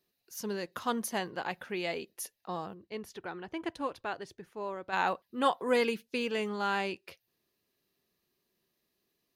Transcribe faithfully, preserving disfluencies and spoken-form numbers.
some of the content that I create on Instagram. And I think I talked about this before, about not really feeling like